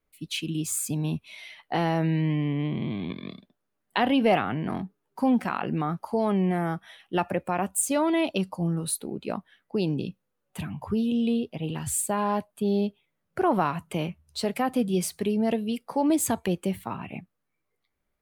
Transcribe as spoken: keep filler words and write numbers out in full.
difficilissimi. Um, arriveranno con calma, con la preparazione e con lo studio. Quindi tranquilli, rilassati, provate, cercate di esprimervi come sapete fare.